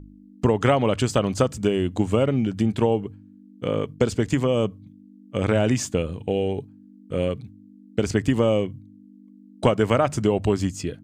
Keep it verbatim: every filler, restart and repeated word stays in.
programul acesta anunțat de guvern dintr-o uh, perspectivă realistă, o uh, perspectivă cu adevărat de opoziție.